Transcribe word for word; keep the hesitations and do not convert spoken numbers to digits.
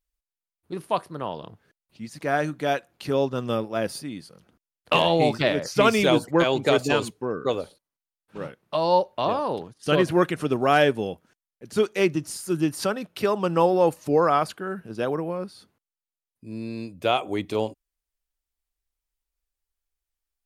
Who the fuck's Manolo? He's the guy who got killed in the last season. Oh, okay. He's, Sonny was working for the Spurs. Brother. Right. Oh, oh. Yeah. Sonny's so, working for the rival. So, hey, did so did Sonny kill Manolo for Oscar? Is that what it was? Mm, that we don't.